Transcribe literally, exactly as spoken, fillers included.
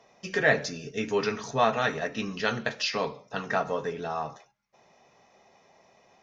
Bu gredu ei fod yn chwarae ag injan betrol pan gafodd ei ladd.